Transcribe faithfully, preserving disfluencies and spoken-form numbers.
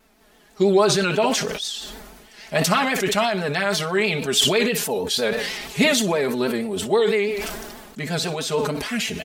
who was an adulteress. And time after time, the Nazarene persuaded folks that his way of living was worthy because it was so compassionate.